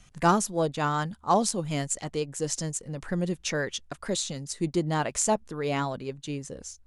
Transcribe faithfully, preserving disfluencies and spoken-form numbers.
The Gospel of John also hints at the existence in the primitive church of Christians who did not accept the reality of Jesus.